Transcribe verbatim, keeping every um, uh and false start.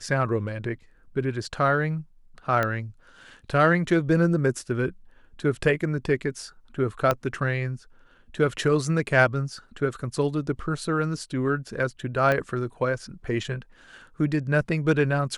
sound romantic, but it is tiring, tiring, tiring to have been in the midst of it, to have taken the tickets, to have caught the trains, to have chosen the cabins, to have consulted the purser and the stewards as to diet for the quiescent patient, who did nothing but announce